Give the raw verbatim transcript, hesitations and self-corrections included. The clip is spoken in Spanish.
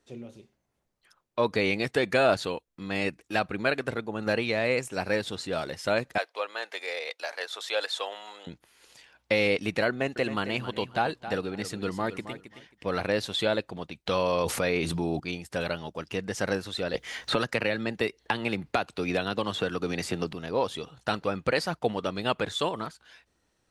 Decirlo así. Ok, en este caso, me, la primera que te recomendaría es las redes sociales. Sabes que actualmente que las redes sociales son eh, literalmente el manejo total de lo que viene siendo el marketing por las redes sociales como TikTok, Facebook, Instagram o cualquier de esas redes sociales, son las que realmente dan el impacto y dan a conocer lo que viene siendo tu negocio, tanto a empresas como también a personas